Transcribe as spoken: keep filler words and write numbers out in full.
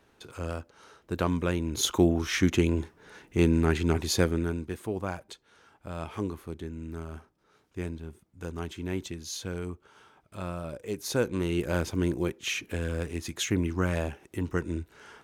uh, the Dunblane school shooting in nineteen ninety-seven, and before that, uh, Hungerford in uh, the end of the nineteen eighties. So uh, it's certainly uh, something which uh, is extremely rare in Britain.